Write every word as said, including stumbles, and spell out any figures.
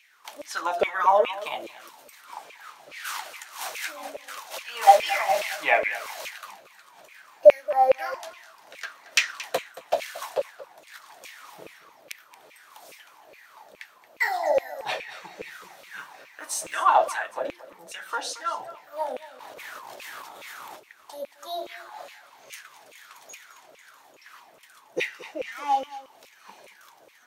It's a leftover Halloween candy. Yeah. It's snow outside, buddy. It's our first snow.